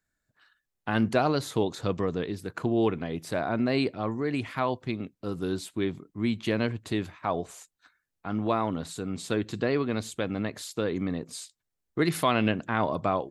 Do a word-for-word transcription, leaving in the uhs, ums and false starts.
And Dallas Hawks, her brother, is the coordinator, and they are really helping others with regenerative health and wellness. And so today we're going to spend the next thirty minutes really finding out about